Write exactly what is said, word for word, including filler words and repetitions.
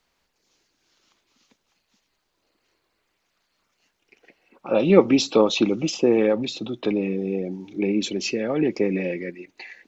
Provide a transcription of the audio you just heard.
Allora, io ho visto, sì, l'ho viste, ho visto tutte le, le isole, sia Eolie che le Egadi.